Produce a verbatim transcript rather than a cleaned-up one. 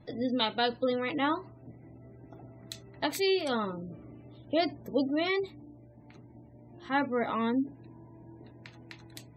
This is my bike bling right now. Actually, um, here's the Wigman hybrid on.